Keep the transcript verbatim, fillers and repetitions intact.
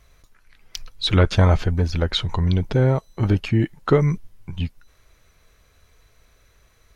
Cela tient à la faiblesse de l'action communautaire vécue comme du